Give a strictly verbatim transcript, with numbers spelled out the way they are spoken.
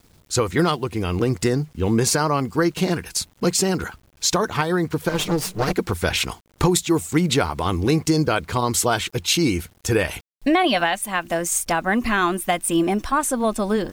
So if you're not looking on LinkedIn, you'll miss out on great candidates like Sandra. Start hiring professionals like a professional. Post your free job on linkedin dot com slash achieve today. Many of us have those stubborn pounds that seem impossible to lose.